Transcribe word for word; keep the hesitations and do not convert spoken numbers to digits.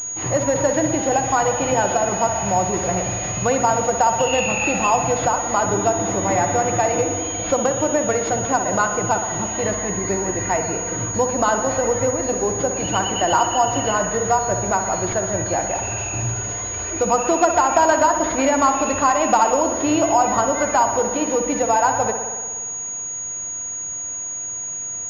इस विसर्जन की झलक पाने के लिए हजारों भक्त मौजूद रहे। वहीं भानुप्रतापपुर में भक्ति भाव के साथ मां दुर्गा की शोभा यात्रा निकाली गई। संबलपुर में बड़ी संख्या में मां के भक्त भक्ति रस में डूबे हुए दिखाई दिए। मुख्य मार्गों से होते हुए दुर्गोत्सव की झांकी तालाब पहुंची, जहां दुर्गा प्रतिमा का विसर्जन किया गया। तो भक्तों का तांता लगा। तस्वीरें हम आपको दिखा रहे हैं बालोद की और भानुप्रतापपुर की। ज्योति जवारा का